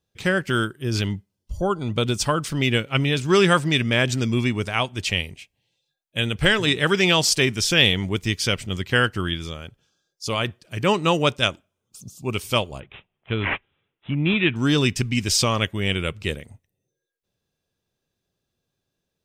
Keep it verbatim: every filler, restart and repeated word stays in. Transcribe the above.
character is important, but it's hard for me to, I mean, it's really hard for me to imagine the movie without the change. And apparently everything else stayed the same with the exception of the character redesign. So I, I don't know what that would have felt like, because he needed really to be the Sonic we ended up getting.